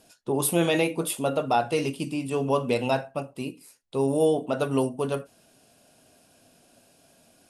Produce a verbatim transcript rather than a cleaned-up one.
तो उसमें मैंने कुछ मतलब बातें लिखी थी जो बहुत व्यंग्यात्मक थी। तो वो मतलब लोगों को जब